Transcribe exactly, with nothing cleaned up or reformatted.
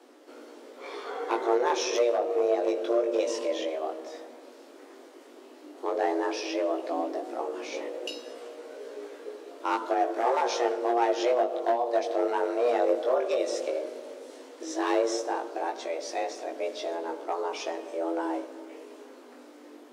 Ako naš život nije liturgijski život, onda je naš život ovde promašen. Ako je promašen ovaj život ovde što nam nije liturgijski, zaista, braćo i sestre, bit će nam promašen i onaj